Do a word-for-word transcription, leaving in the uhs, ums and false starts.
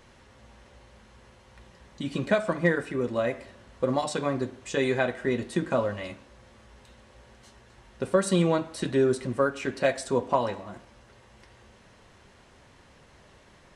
You can cut from here if you would like, but I'm also going to show you how to create a two-color name. The first thing you want to do is convert your text to a polyline.